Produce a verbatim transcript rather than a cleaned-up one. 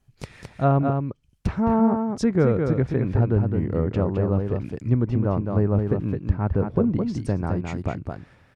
嗯，他这个这个 Finn 他的女儿叫 Layla Finn， 你有没有听到 Layla Finn 他的婚礼是在哪里举办？